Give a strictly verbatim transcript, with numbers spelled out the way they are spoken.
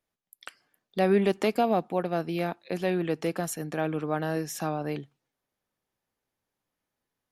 La Biblioteca Vapor Badia es la biblioteca central urbana de Sabadell.